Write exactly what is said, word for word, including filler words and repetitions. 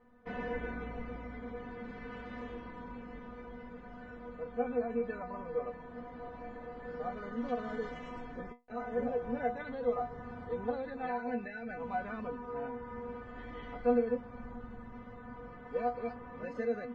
രാമൻ അച്ഛൻ്റെ പേര് ദശരഥൻ.